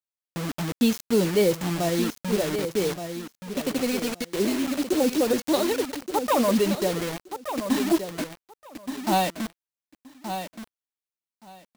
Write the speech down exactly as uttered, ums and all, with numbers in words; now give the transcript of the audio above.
あのティースプーンでさんばいぐらい入れてテケテケテケテケっていつもいつもです砂糖飲んでみてやるよ砂糖飲んでみてやるよはいはい